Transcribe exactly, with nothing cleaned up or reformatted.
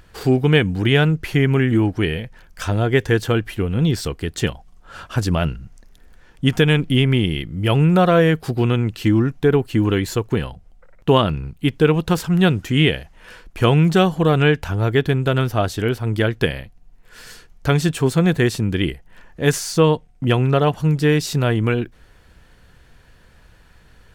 후금의 무리한 피임을 요구해 강하게 대처할 필요는 있었겠죠. 하지만 이때는 이미 명나라의 국운은 기울 대로 기울어 있었고요. 또한 이때로부터 삼 년 뒤에 병자호란을 당하게 된다는 사실을 상기할 때 당시 조선의 대신들이 애써 명나라 황제의 신하임을